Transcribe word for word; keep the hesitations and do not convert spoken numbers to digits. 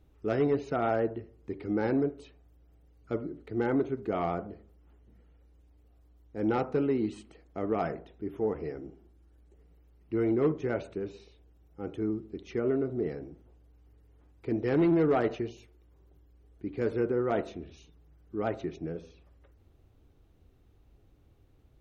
laying aside the commandment of commandment of God, and not the least a right before him, doing no justice unto the children of men, condemning the righteous because of their righteousness, righteousness,